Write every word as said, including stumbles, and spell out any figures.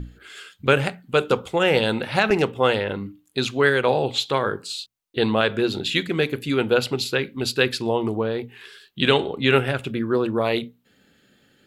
But but the plan, having a plan is where it all starts in my business. You can make a few investment mistake, mistakes along the way. You don't you don't have to be really right